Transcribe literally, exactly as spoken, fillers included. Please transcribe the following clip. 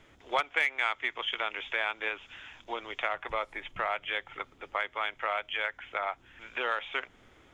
One thing uh, people should understand is when we talk about these projects, the, the pipeline projects, uh, there are certain